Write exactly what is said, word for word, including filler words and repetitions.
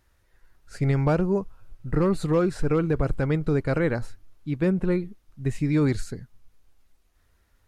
Sin embargo, Rolls-Royce cerró el departamento de carreras y Bentley decidió irse.